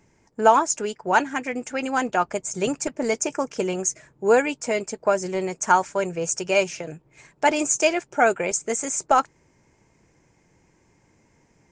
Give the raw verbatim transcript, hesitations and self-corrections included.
Last week, one hundred twenty-one dockets linked to political killings were returned to KwaZulu-Natal for investigation. But instead of progress, this has sparked